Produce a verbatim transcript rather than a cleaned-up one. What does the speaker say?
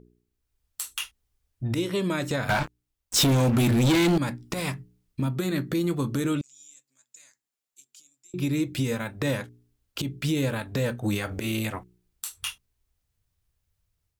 Diki maca chingo bi rieny matek ma bene piny obedo liet matek I kin digri piero adek ki piero adek wi abiro.